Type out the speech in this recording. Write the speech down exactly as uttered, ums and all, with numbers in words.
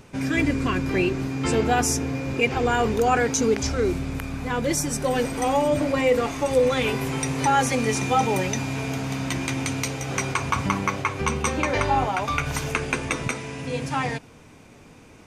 kind of concrete, so thus it allowed water to intrude. Now this is going all the way the whole length, causing this bubbling. You can hear it hollow the entire